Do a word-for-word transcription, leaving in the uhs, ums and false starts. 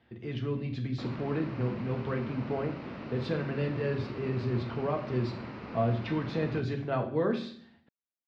Israel needs to be supported, no, no breaking point. That Senator Menendez is as corrupt as uh, George Santos, if not worse.